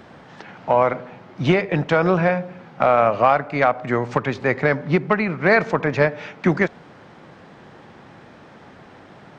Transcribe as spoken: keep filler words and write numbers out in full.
और ये इंटरनल है गार की, आप जो फुटेज देख रहे हैं ये बड़ी रेयर फुटेज है क्योंकि